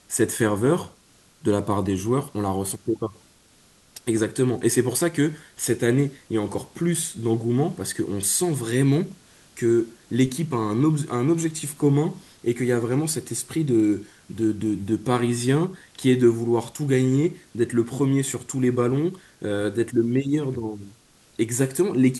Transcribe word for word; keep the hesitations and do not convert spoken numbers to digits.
cette ferveur de la part des joueurs, on la ressentait pas. Exactement. Et c'est pour ça que cette année, il y a encore plus d'engouement parce qu'on sent vraiment que l'équipe a un, ob- un objectif commun et qu'il y a vraiment cet esprit de, de, de, de Parisien qui est de vouloir tout gagner, d'être le premier sur tous les ballons, euh, d'être le meilleur dans... Exactement. L'équipe